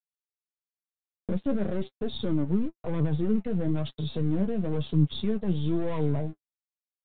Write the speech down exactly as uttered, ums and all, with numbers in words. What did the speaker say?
Les seves restes són avui a la Basílica de Nostra Senyora de l'Assumpció de Zwolle.